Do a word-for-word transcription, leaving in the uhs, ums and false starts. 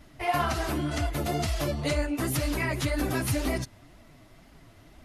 Endi senga kelmasin